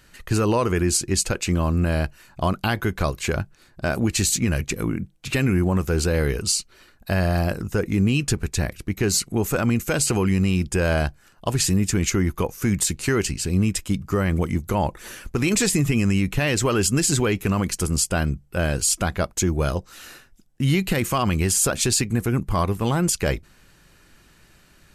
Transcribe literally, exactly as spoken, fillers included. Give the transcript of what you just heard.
because a lot of it is is touching on uh, on agriculture, uh, which is, you know, generally one of those areas uh, that you need to protect. Because, well, I mean, first of all, you need uh, obviously you need to ensure you've got food security, so you need to keep growing what you've got. But the interesting thing in the U K as well is, and this is where economics doesn't stand uh, stack up too well, U K farming is such a significant part of the landscape.